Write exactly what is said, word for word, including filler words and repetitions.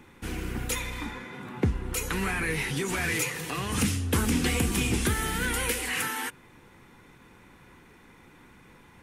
I'm ready, you ready? Uh. I'm making